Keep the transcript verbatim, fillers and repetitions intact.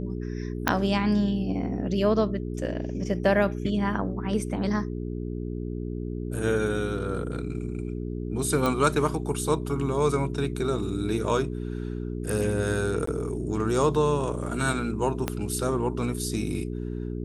أو يعني رياضة بت بتتدرب فيها أو عايز تعملها؟ أه بصي، انا دلوقتي باخد كورسات اللي هو زي ما قلت لك كده الاي اي. أه والرياضة انا برضو في المستقبل برضو نفسي